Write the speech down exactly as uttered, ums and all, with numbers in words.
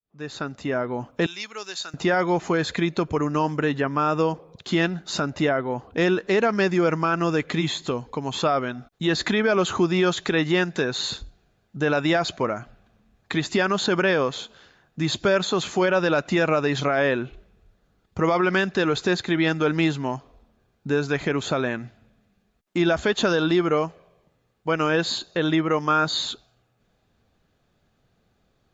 de Santiago. El libro de Santiago fue escrito por un hombre llamado, ¿quién? Santiago. Él era medio hermano de Cristo, como saben, y escribe a los judíos creyentes de la diáspora, cristianos hebreos dispersos fuera de la tierra de Israel. Probablemente lo esté escribiendo él mismo desde Jerusalén. Y la fecha del libro, bueno, es el libro más